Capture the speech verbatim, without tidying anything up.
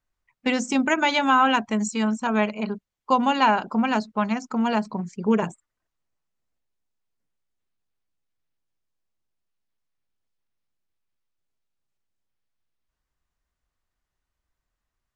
pero siempre me ha llamado la atención saber el cómo la, cómo las pones, cómo las configuras.